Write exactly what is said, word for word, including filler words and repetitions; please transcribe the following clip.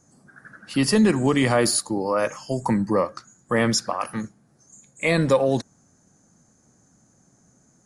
He attended Woody High School at Holcombe Brook, Ramsbottom, and the Old